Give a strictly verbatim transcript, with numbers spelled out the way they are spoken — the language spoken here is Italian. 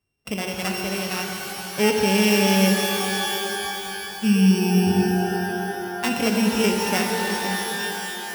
che la rende la serena o che mm, anche la gentilezza